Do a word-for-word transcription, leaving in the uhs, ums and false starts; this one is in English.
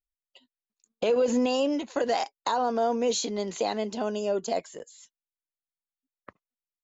It was named for the Alamo Mission in San Antonio, Texas.